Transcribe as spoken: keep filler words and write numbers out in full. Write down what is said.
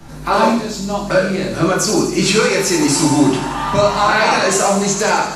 How does not hear? Hör mal zu, ich höre jetzt hier nicht so gut. But I, Einer ist auch nicht da.